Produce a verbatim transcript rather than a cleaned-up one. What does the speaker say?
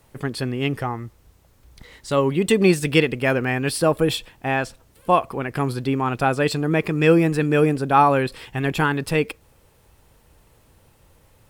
difference in the income. So YouTube needs to get it together, man. They're selfish as fuck when it comes to demonetization. They're making millions and millions of dollars, and they're trying to take